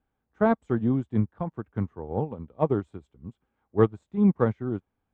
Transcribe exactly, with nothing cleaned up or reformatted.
Traps are used in comfort control and other systems where the steam pressure is